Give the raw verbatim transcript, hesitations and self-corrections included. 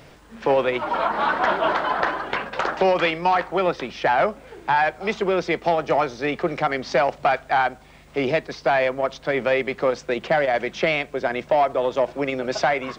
for the for the Mike Willesee show. Uh, Mister Willesee apologises he couldn't come himself, but um, he had to stay and watch T V because the carryover champ was only five dollars off winning the Mercedes